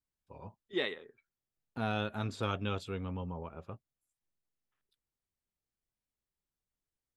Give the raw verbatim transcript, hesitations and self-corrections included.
for. Yeah, yeah, yeah. Uh, and so I'd know to ring my mum or whatever.